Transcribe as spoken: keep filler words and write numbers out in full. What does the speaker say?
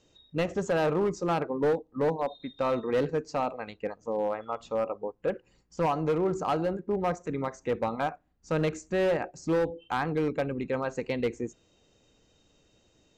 Next சில ரூல்ஸ்லாம் இருக்கும். Low low hospital rule LHR நினைக்கிறேன். So I'm not sure about it. So அந்த rules அதுல இருந்து டூ மார்க்ஸ் த்ரீ மார்க்ஸ் கேட்பாங்க. ஸோ நெக்ஸ்ட் ஸ்லோப் ஆங்கிள் கண்டுபிடிக்கிற மாதிரி செகண்ட் எக்ஸசைஸ்